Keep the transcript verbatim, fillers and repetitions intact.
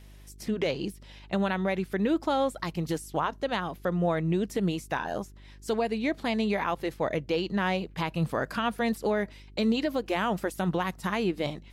two days. And when I'm ready for new clothes, I can just swap them out for more new to me styles. So whether you're planning your outfit for a date night, packing for a conference, or in need of a gown for some black tie event,